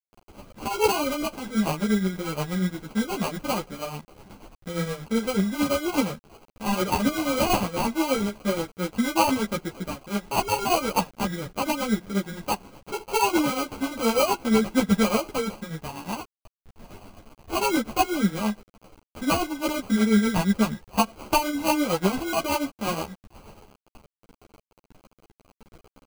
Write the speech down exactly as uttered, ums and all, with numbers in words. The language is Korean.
사고나 이런 것까지는 안 그리는데 어머님들도 굉장히 많더라고요. 네, 그래서 이분들은 아, 아버님이랑 야구를 이렇게 공부하면서 듣더라고요. 까만나를, 아, 아니요, 까만나를 들어주니까 코코아를 들어 보여주도록 하겠습니다. 사람이 까만은요, 지난 부분을 지내고 있는 남편, 박상형이라고 한마디 하겠어요.